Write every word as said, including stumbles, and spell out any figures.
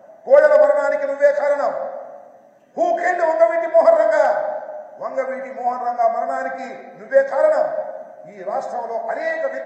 కోడల మరణానికి నువ్వే కారణం. Who killed Vangaveeti Mohan Ranga? వంగవీటి మోహన్ రంగా మరణానికి నువ్వే కారణం. ఈ రాష్ట్రంలో అనేక